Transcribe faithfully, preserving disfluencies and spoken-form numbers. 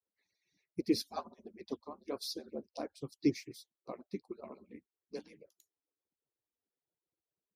It is found in the mitochondria of several types of tissues, particularly the liver.